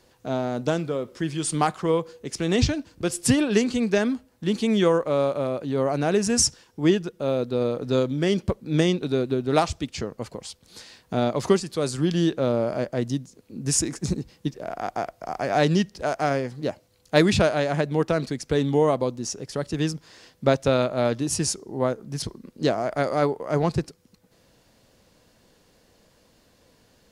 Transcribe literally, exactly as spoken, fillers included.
uh, than the previous macro explanation, but still linking them, linking your uh, uh, your analysis with uh, the the main main the, the the large picture, of course. Uh, of course, it was really uh, I, I did this. it, I, I, I need I, I yeah. I wish I, I had more time to explain more about this extractivism, but uh, uh, this is what this. Yeah, I, I, I wanted